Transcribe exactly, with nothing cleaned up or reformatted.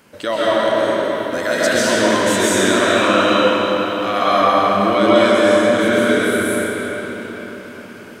Y'all, like I just came up with